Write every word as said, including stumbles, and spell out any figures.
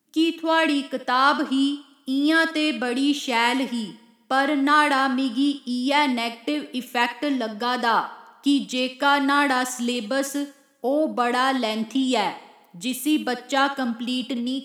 कि थुआढ़ी कताब ही इ'यां ते बड़ी शैल ही पर न्हाड़ा मिगी इ'यै नैगटिव इफैक्ट लग्गा दा कि जेह्का न्हाड़ा सलेबस ओह् बड़ा लैंथी ऐ जिसी बच्चा कंपलीट निं